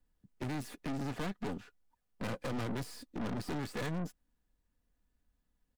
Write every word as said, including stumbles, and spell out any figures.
it is, it is effective. Uh, am I mis, am I misunderstanding